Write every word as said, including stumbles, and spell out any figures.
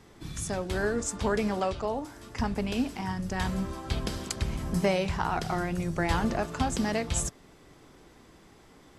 So we're supporting a local company, and um, they are a new brand of cosmetics.